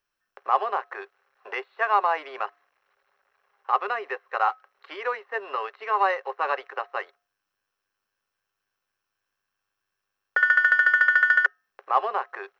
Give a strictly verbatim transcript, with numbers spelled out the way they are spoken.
まもなく列車が参ります。危ないですから黄色い線の内側へお下がりください。まもなく